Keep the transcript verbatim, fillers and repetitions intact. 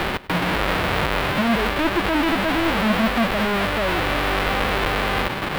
நீங்கள் கேட்டுக்கொண்டிருப்பது பிபிசி தமிழ்.